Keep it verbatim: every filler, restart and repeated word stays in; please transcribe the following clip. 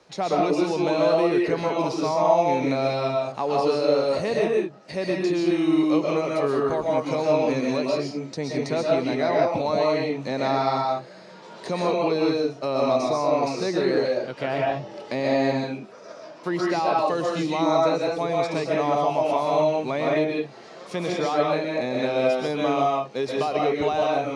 try to whistle a melody or come up with a song, and uh, I was uh, headed headed to open up for Parker McCollum in Lexington, Kentucky, and I got on a plane, and I come up with uh, my song "Cigarette," okay, and freestyled the first few lines as the plane was taking off on my phone, landed, finished writing it, and uh, it's been my, it's about to go platinum.